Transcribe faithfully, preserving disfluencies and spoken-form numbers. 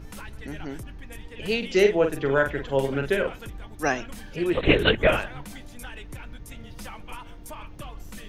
Mm-hmm. He did what the director told him to do. Right. He was given a gun.